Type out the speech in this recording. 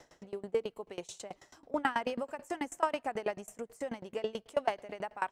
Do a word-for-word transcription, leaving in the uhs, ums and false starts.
di Ulderico Pesce, una rievocazione storica della distruzione di Gallicchio Vetere da parte